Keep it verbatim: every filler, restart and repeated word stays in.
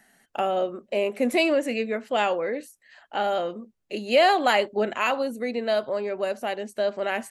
um, and continuing to give your flowers. Um, yeah, like when I was reading up on your website and stuff, when I